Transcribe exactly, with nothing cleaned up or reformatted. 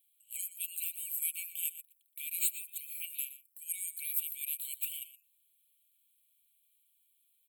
यो पन्जाबी वेडिङ गीत करिश्मा चौहानले कोरियोग्राफी गरेकी थिइन्।